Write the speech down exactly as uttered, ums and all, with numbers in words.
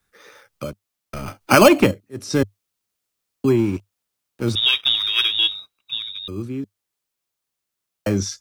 But uh, I like it. It's a really, it was a movie. As